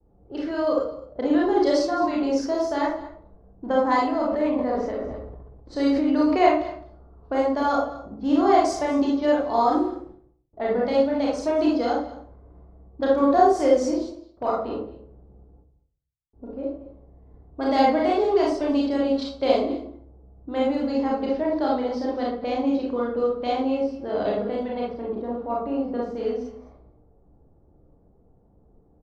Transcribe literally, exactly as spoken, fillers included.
If you remember, just now we discussed that the value of the intercept. So if you look at when the zero expenditure on advertisement expenditure, the total sales is forty. Okay. When the advertising expenditure is ten, maybe we have different combination where ten is equal to ten is the advertisement expenditure, forty is the sales.